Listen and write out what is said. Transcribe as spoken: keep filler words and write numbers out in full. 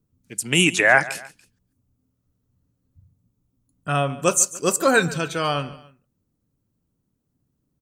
It's me, Jack. Um, let's let's go ahead and touch on